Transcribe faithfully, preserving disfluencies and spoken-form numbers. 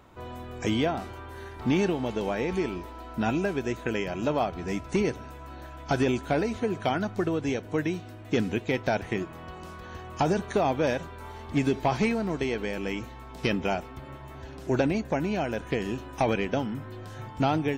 ஐயா, நீர் உமது வயலில் நல்ல விதைகளை அல்லவா விதைத்தீர், அதில் களைகள் காணப்படுவது எப்படி என்று கேட்டார்கள். அதற்கு அவர், இது பகைவனுடைய வேலை என்றார். உடனே பணியாளர்கள் அவரிடம், நாங்கள்